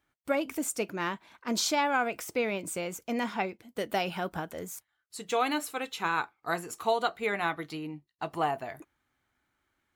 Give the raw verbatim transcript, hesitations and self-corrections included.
break the stigma, and share our experiences in the hope that they help others. So join us for a chat, or as it's called up here in Aberdeen, a blether.